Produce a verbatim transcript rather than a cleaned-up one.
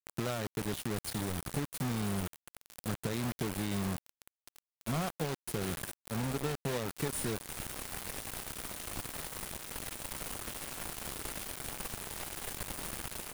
חקלאי כדי שהוא יצליח? חוץ ממטעים טובים, מה עוד צריך? אני מדבר פה על כסף.